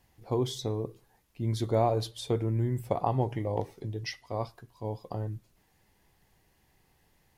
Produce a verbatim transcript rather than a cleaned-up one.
Postal ging sogar als Pseudonym für Amoklauf in den Sprachgebrauch ein.